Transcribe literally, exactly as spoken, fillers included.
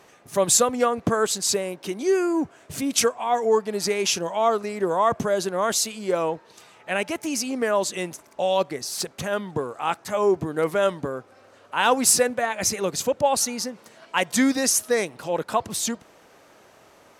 from some young person saying, can you feature our organization or our leader or our president or our C E O? And I get these emails in August, September, October, November. I always send back, I say, look, it's football season. I do this thing called a Cup of Super